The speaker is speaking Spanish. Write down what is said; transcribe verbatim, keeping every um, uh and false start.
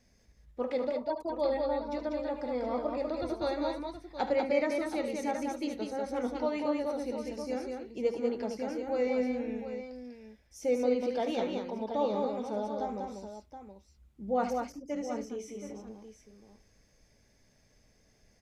Porque en todo caso podemos, yo también lo creo, ¿no? Porque en todo caso podemos aprender a socializar distintos, ¿sabes? O sea, los códigos de socialización y de comunicación pueden, se modificarían, como todo, ¿no? Nos adaptamos. Buah, es interesantísimo.